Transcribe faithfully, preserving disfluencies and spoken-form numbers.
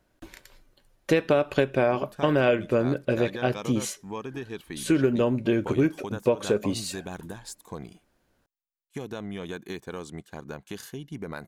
Teppa prépare un album avec Atis sous le nom de groupe Box Office. یادم میآید اعتراض می‌کردم که خیلی به من